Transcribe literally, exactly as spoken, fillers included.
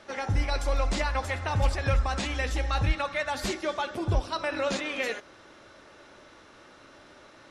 Diga al colombiano que estamos en los madriles y en Madrid no queda sitio para el puto James Rodríguez.